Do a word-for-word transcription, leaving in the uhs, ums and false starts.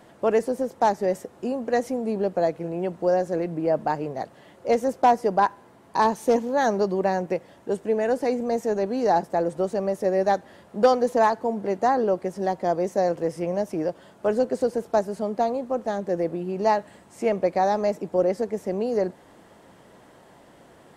Por eso ese espacio es imprescindible para que el niño pueda salir vía vaginal. Ese espacio va a cerrando durante los primeros seis meses de vida hasta los doce meses de edad, donde se va a completar lo que es la cabeza del recién nacido. Por eso que esos espacios son tan importantes de vigilar siempre, cada mes, y por eso es que se mide el